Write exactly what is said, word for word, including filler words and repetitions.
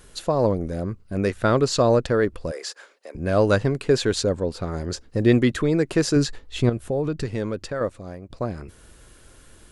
following them, and they found a solitary place, and Nell let him kiss her several times, and in between the kisses she unfolded to him a terrifying plan.